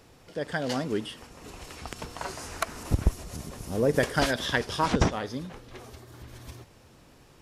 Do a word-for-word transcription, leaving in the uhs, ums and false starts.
That kind of language. I like that kind of hypothesizing.